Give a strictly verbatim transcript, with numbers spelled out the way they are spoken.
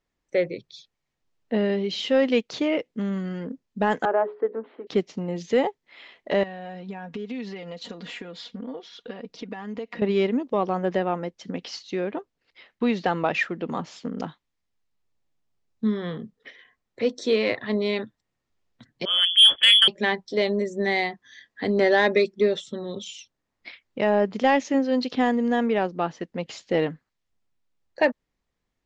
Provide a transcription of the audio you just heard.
dedik. Ee, şöyle ki hmm, ben araştırdım şirketinizi. Ee, Yani veri üzerine çalışıyorsunuz. Ee, ki ben de kariyerimi bu alanda devam ettirmek istiyorum. Bu yüzden başvurdum aslında. Hmm. Peki hani beklentileriniz ne? Hani neler bekliyorsunuz? Ya, dilerseniz önce kendimden biraz bahsetmek isterim. Tabii.